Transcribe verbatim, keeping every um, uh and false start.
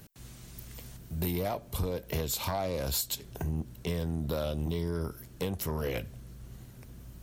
The output is highest in the near infrared.